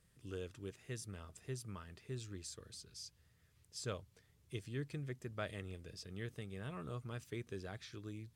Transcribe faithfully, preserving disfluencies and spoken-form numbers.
lived with his mouth, his mind, his resources. So if you're convicted by any of this and you're thinking, I don't know if my faith is actually